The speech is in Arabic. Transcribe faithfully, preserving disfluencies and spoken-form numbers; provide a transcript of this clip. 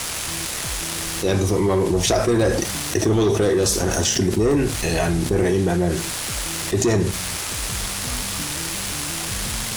يعني ما فيش عارفين لا الاثنين برضه رايق اصلا. انا شفت الاثنين يعني رايقين بامانه. ايه تاني؟